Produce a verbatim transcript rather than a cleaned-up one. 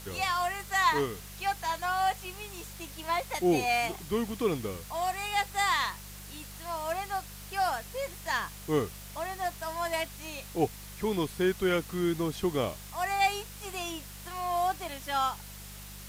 いや俺さ、うん、今日楽しみにしてきましたって。どういうことなんだ。俺がさ、いつも俺の今日生徒さん、うん、俺の友達。お、今日の生徒役の書が俺が一致でいつも会うてるでしょ。